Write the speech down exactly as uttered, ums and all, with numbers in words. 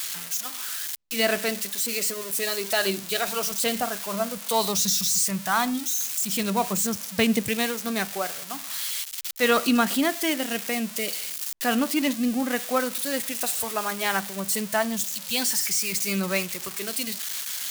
años, ¿no? Y de repente tú sigues evolucionando y tal, y llegas a los ochenta recordando todos esos sesenta años, diciendo, bueno, pues esos veinte primeros no me acuerdo, ¿no? Pero imagínate de repente, claro, no tienes ningún recuerdo, tú te despiertas por la mañana con ochenta años y piensas que sigues teniendo veinte, porque no tienes